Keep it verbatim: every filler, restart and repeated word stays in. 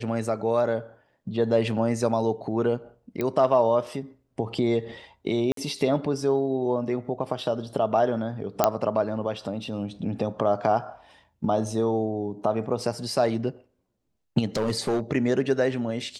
Mães agora, Dia das Mães é uma loucura. Eu tava off, porque esses tempos eu andei um pouco afastado de trabalho, né? Eu tava trabalhando bastante um, um tempo pra cá, mas eu tava em processo de saída. Então esse foi o primeiro Dia das Mães